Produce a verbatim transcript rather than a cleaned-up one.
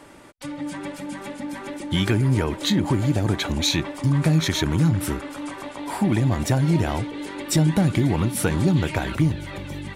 一个拥有智慧医疗的城市应该是什么样子？互联网加医疗将带给我们怎样的改变？